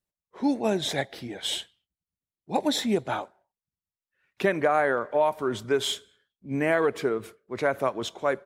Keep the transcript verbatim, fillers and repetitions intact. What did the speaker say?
Who was Zacchaeus? What was he about? Ken Geier offers this narrative, which I thought was quite